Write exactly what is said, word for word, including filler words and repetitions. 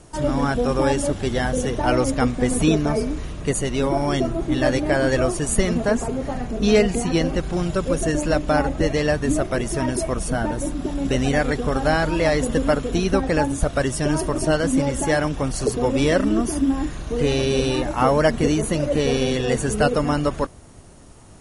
¿no? A todo eso que ya hace a los campesinos, que se dio en, en la década de los sesentas. Y el siguiente punto pues es la parte de las desapariciones forzadas, venir a recordarle a este partido que las desapariciones forzadas iniciaron con sus gobiernos, que ahora que dicen que les está tomando por